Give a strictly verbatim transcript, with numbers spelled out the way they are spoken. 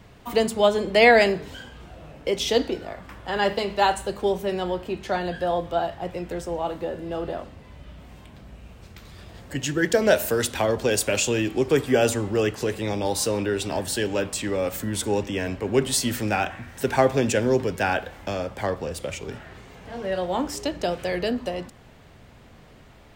confidence wasn't there, and it should be there. And I think that's the cool thing that we'll keep trying to build, but I think there's a lot of good, no doubt. Could you break down that first power play especially? It looked like you guys were really clicking on all cylinders, and obviously it led to a Foos goal at the end. But what did you see from that, the power play in general, but that uh, power play especially? Yeah, they had a long stint out there, didn't they?